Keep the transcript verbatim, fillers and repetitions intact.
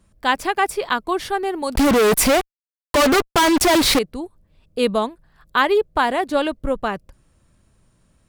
কাছাকাছি আকর্ষণের মধ্যে রয়েছে কদপ্পাঞ্চাল সেতু এবং আরিপ্পারা জলপ্রপাত।